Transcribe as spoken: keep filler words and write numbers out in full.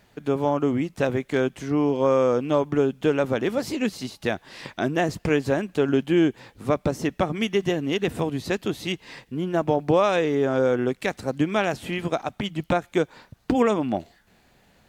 Devant le huit avec euh, toujours euh, Noble de la Vallée. Voici le six, tiens, un As Present. Le deux va passer parmi les derniers. L'effort du sept aussi, Nina Bambois. Et euh, le quatre a du mal à suivre Happy du Parc pour le moment.